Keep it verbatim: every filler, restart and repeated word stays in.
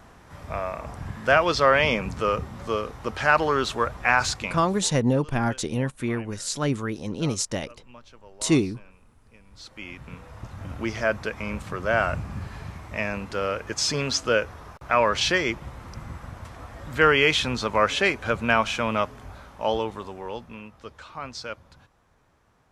Uh, that was our aim. The, the, the paddlers were asking. Congress had no power to interfere with slavery in any state. Two, in, in speed, and we had to aim for that. And uh, it seems that our shape, variations of our shape, have now shown up all over the world, and the concept